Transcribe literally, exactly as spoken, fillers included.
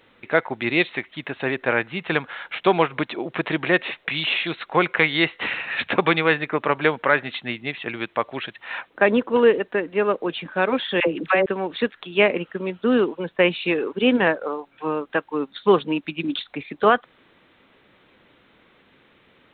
И как уберечься, какие-то советы родителям, что, может быть, употреблять в пищу, сколько есть, чтобы не возникло проблем в праздничные дни, все любят покушать. Каникулы – это дело очень хорошее, и поэтому все-таки я рекомендую в настоящее время в такой сложной эпидемической ситуации